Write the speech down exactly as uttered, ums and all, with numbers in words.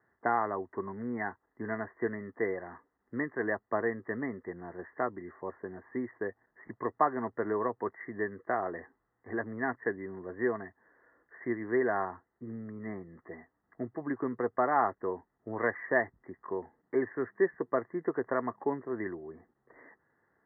sta l'autonomia di una nazione intera, mentre le apparentemente inarrestabili forze naziste si propagano per l'Europa occidentale e la minaccia di invasione si rivela imminente. Un pubblico impreparato, un re scettico e il suo stesso partito che trama contro di lui.